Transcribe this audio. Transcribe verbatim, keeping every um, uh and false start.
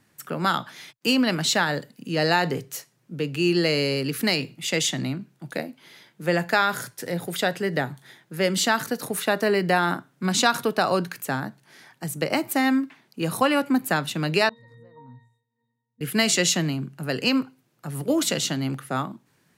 כלומר, אם למשל ילדת בגיל לפני שש שנים, אוקיי? ולקחת חופשת לידה, והמשכת את חופשת הלידה, משכת אותה עוד קצת, אז בעצם יכול להיות מצב שמגיע לפני שש שנים, אבל אם עברו שש שנים כבר,